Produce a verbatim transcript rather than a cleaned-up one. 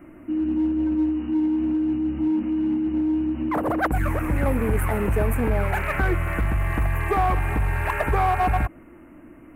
Ladies and gentlemen. Stop! Stop!